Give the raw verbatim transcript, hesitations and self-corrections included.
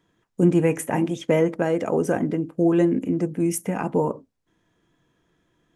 Und die wächst eigentlich weltweit, außer in den Polen, in der Wüste. Aber